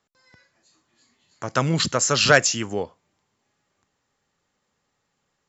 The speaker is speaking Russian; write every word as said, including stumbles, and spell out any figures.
потому что сажать его